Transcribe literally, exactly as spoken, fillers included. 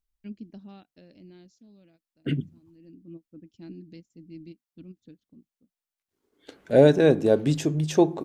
Sanırım ki daha, eee, enerjisel olarak da insanların bu noktada kendini beslediği bir durum söz konusu. Evet, evet. Ya birçok birçok